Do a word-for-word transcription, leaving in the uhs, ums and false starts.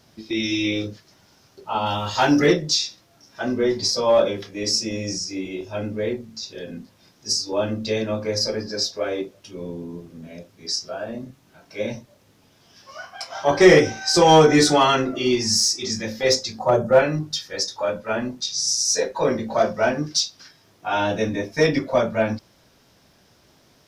the uh, hundred, hundred. So if this is the hundred and this is one ten, okay. So let's just try to make this line, okay. Okay, so this one is, it is the first quadrant, first quadrant, second quadrant, uh, then the third quadrant.